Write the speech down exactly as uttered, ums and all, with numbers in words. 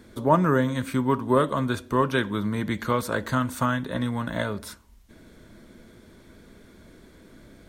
I was wondering if you would work on this project with me because I can't find anyone else.